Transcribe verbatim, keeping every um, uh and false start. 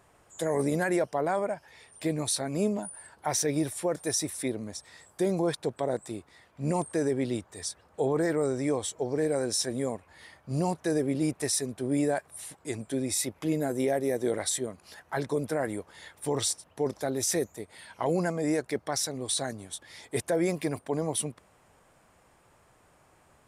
extraordinaria palabra que nos anima a seguir fuertes y firmes. Tengo esto para ti, no te debilites, obrero de Dios, obrera del Señor, no te debilites en tu vida, en tu disciplina diaria de oración. Al contrario, fortalecete a una medida que pasan los años. Está bien que nos ponemos un